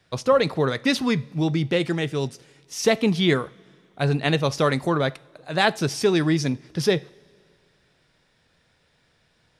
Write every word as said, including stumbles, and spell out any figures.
A starting quarterback. This will be, will be Baker Mayfield's second year as an N F L starting quarterback. That's a silly reason to say,